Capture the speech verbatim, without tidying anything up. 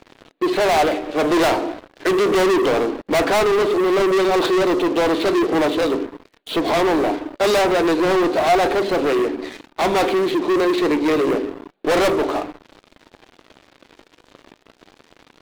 isagaa leh rabbigaa cidduu doonuu dooran maa kaana nasru lahum iyaga alkhiyaratu doorashadii xulashadu subxaan allah allah baa nazaha watacaala ka sarreeya camaa kii yushrikuuna ay sharig yeelayaan wa rabbuka